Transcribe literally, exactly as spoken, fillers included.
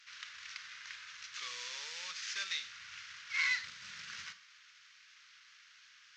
Go silly.